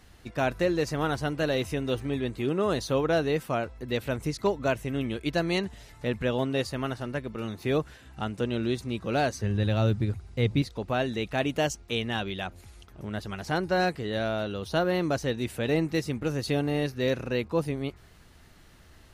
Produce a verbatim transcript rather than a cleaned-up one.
El cartel de Semana Santa de la edición dos mil veintiuno es obra de, Far- de Francisco Garcinuño y también el pregón de Semana Santa que pronunció Antonio Luis Nicolás, el delegado epi- episcopal de Cáritas en Ávila. Una Semana Santa que ya lo saben va a ser diferente, sin procesiones, de recogimiento